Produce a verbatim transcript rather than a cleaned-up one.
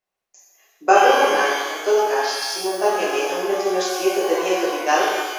Va haver d'anar, en tot cas, simultàniament a una dinastia que tenia capital